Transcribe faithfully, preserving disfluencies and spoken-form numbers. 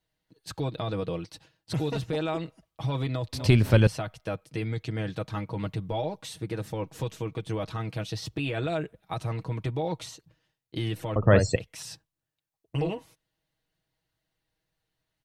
Skåd- ja, det var dåligt. Skådespelaren har vid något tillfälle sagt att det är mycket möjligt att han kommer tillbaks, vilket har folk, fått folk att tro att han kanske spelar, att han kommer tillbaks i Far Cry sex. Mm. Och